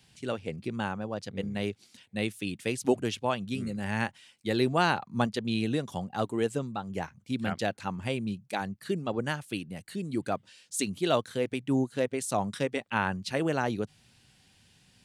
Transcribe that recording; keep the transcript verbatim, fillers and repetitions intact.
ที่เราเห็นขึ้นมาไม่ว่าจะเป็นในในฟีด Facebook โดยเฉพาะอย่างยิ่งเนี่ยนะฮะอย่าลืมว่ามันจะมีเรื่องของอัลกอริทึมบางอย่างที่มันจะทำให้มีการขึ้นมาบนหน้าฟีดเนี่ยขึ้นอยู่กับสิ่งที่เราเคยไปดูเคยไปส่องเคยไปอ่านใช้เวลาอยู่